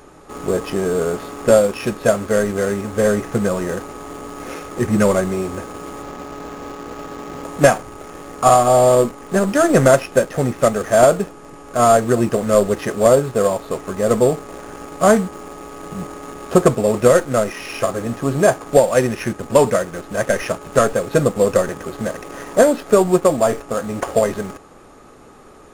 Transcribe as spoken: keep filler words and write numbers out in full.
which is uh, should sound very, very, very familiar, if you know what I mean. Now, uh, now during a match that Tony Thunder had, uh, I really don't know which it was. They're all so forgettable. I took a blow dart and I shot it into his neck. Well, I didn't shoot the blow dart into his neck. I shot the dart that was in the blow dart into his neck, and it was filled with a life-threatening poison.